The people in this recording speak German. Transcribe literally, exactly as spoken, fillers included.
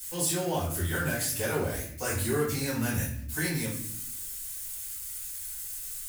you'll want for your next getaway, like European linen, premium